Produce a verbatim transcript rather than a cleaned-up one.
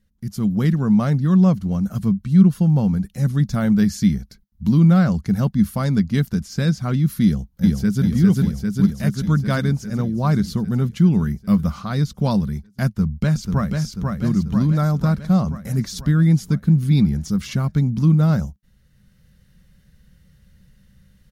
It's a way to remind your loved one of a beautiful moment every time they see it. Blue Nile can help you find the gift that says how you feel and says it beautifully, with expert guidance and a wide assortment of jewelry of the highest quality at the best price. Go to Blue Nile dot com and experience the convenience of shopping Blue Nile.